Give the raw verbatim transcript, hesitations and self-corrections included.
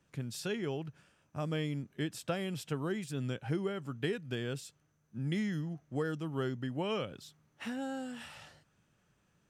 concealed, I mean, it stands to reason that whoever did this knew where the ruby was.